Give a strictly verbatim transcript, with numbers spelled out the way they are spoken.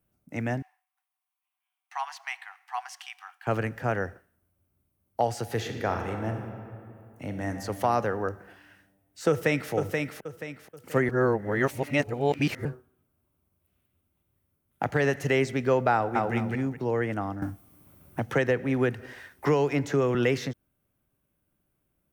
Amen? Promise maker, promise keeper, covenant cutter, all-sufficient God. Amen? Amen. So, Father, we're so thankful, so thankful, thankful for your word. Your will be here. I pray that today as we go about, we bring you glory and honor. I pray that we would grow into a relationship